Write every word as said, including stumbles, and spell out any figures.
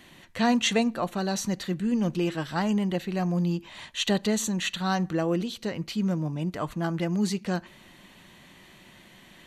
Kein Schwenk auf verlassene Tribünen und leere Reihen in der Philharmonie, stattdessen strahlen blaue Lichter, intime Momentaufnahmen der Musiker.